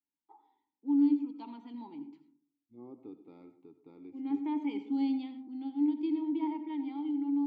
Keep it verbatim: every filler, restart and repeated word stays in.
uno disfruta más el momento. No, total, total. Uno hasta se sueña, uno, uno tiene un viaje planeado y uno no